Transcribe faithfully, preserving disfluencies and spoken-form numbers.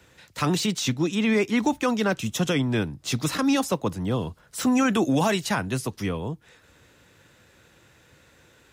당시 지구 일 위에 일곱 경기나 뒤쳐져 있는 지구 삼 위였었거든요. 승률도 오 할이 채 안 됐었고요.